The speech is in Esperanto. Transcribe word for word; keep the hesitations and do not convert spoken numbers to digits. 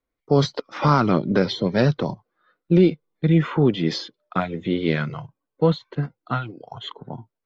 Post falo de Soveto li rifuĝis al Vieno, poste al Moskvo.